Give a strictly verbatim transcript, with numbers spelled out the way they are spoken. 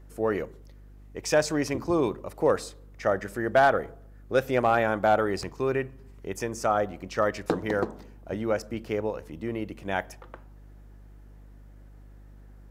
for you. Accessories include, of course, charger for your battery. Lithium-ion battery is included. It's inside. You can charge it from here. A U S B cable if you do need to connect.